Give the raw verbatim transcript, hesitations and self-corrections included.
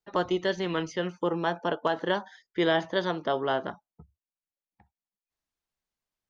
De petites dimensions format per quatre pilastres amb teulada.